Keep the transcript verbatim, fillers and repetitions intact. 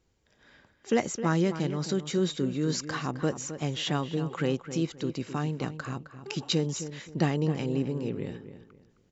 flats buyers can also choose to use cupboards and shelving creative to define their kitchens dining and living areas